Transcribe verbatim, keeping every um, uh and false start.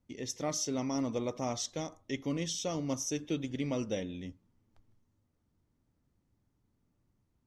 Estrasse la mano dalla tasca e con essa un mazzetto di grimaldelli.